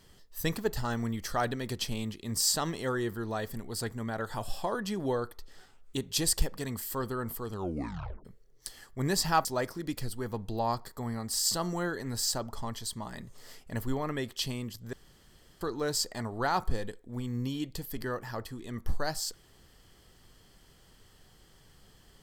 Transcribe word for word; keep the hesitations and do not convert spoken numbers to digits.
Think of a time when you tried to make a change in some area of your life and it was like no matter how hard you worked, it just kept getting further and further away. When this happens, likely because we have a block going on somewhere in the subconscious mind. And if we want to make change this effortless and rapid, we need to figure out how to impress